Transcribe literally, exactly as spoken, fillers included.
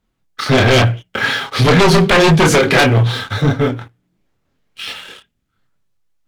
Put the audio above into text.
Bueno, es un pariente cercano.